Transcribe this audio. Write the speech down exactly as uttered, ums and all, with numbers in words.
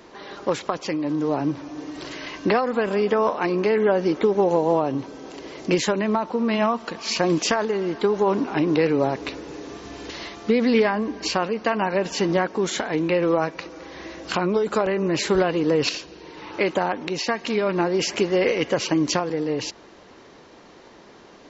ospatzen genduan. Gaur berriro aingerura ditugu gogoan, gizon emakumeok zaintzale ditugun aingeruak. Biblian sarritan agertzen jakuz aingeruak, jangoikoaren mesulari lez, eta gizakion adizkide eta zaintzale lez.